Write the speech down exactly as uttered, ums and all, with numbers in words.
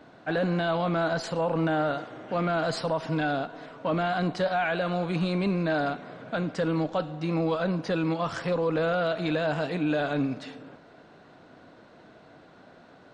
أعلنا وما أسررنا وما أسرفنا وما أنت أعلم به منا، أنت المقدم وأنت المؤخر، لا إله إلا أنت.